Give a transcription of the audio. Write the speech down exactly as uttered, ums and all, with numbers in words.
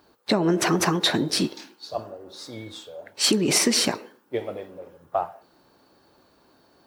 叫我们常常存記心理思想，心理思想，讓我哋明白